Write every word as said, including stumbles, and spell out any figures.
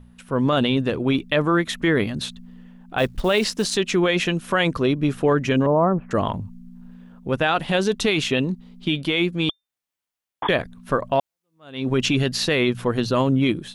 for money that we ever experienced, I placed the situation frankly before General Armstrong. Without hesitation, he gave me a check for all the money which he had saved for his own use.